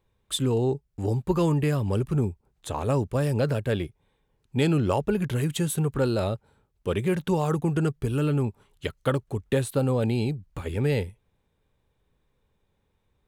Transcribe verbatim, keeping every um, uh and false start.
లో వంపుగా ఉండే ఆ మలుపును చాలా ఉపాయంగా దాటాలి. నేను లోపలికి డ్రైవ్ చేస్తున్నప్పుడల్లా, పరుగెడుతూ ఆడుకుంటున్న పిల్లలను ఎక్కడ కొట్టేస్తానో అని భయమే.